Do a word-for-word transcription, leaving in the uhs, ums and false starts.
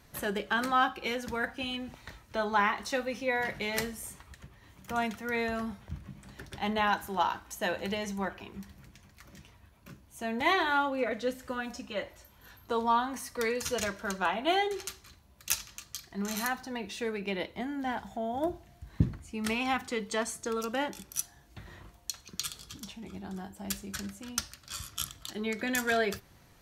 So the unlock is working. The latch over here is going through, and now it's locked. So it is working. So now we are just going to get the long screws that are provided, and we have to make sure we get it in that hole. So you may have to adjust a little bit. I'm trying to get on that side so you can see. And you're gonna really